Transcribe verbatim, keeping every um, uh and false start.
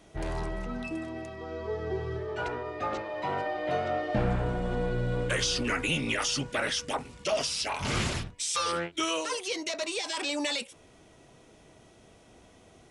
Es una niña súper espantosa. Sí, alguien debería darle una lección.